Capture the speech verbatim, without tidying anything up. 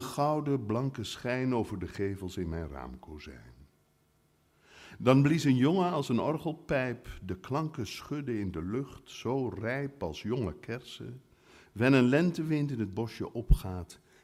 gouden blanke schijn over de gevels in mijn raamkozijn. Dan blies een jongen als een orgelpijp, de klanken schudden in de lucht, zo rijp als jonge kersen, wen een lentewind in het bosje opgaat